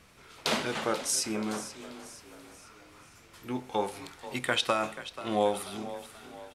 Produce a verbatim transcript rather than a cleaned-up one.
a parte de cima do ovo. E cá está um ovo